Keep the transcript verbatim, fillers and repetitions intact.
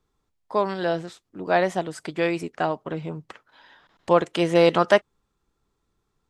con los lugares a los que yo he visitado, por ejemplo, porque se nota